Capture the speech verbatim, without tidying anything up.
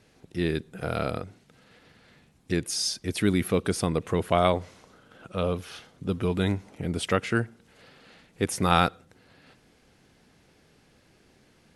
It uh, it's it's really focused on the profile of the building and the structure. It's not